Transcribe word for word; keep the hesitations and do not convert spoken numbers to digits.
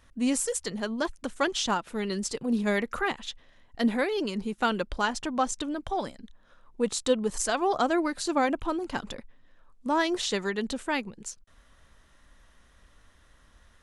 The assistant had left the front shop for an instant when he heard a crash, and hurrying in he found a plaster bust of Napoleon, which stood with several other works of art upon the counter, lying shivered into fragments.